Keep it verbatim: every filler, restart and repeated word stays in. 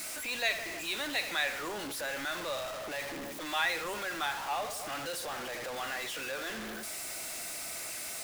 feel like even like my rooms, I remember like my room in my house, not this one, like the one I used to live in.